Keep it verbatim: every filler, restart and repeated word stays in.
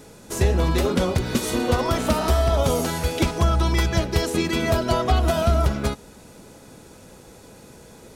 Você não deu não. Sua mãe falou que quando me perdesse iria dar valor.